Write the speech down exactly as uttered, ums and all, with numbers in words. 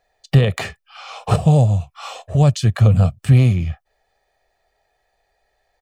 Dick. Oh, what's it gonna be?